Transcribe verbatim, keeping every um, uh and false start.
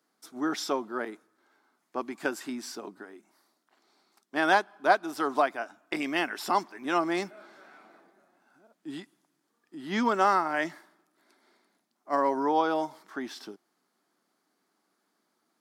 we're so great, but because he's so great. Man, that, that deserves like a amen or something, you know what I mean? You, you and I are a royal priesthood.